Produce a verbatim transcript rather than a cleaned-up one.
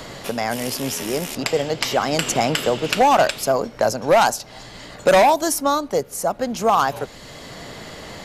The Mariners Museum keep it in a giant tank filled with water so it doesn't rust. But all this month, it's up and dry for